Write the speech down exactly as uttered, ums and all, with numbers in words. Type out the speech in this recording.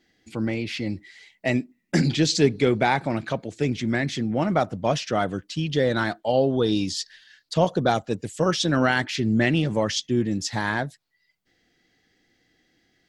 information. And just to go back on a couple things you mentioned, one about the bus driver, T J and I always talk about that the first interaction many of our students have